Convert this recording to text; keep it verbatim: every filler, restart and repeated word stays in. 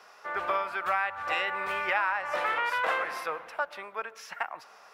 The buzz would right dead in the eyes, and the story's so touching, but it sounds